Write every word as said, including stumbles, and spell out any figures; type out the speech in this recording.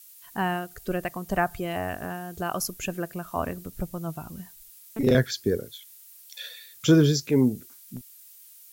które taką terapię dla osób przewlekle chorych by proponowały? Jak wspierać? Przede wszystkim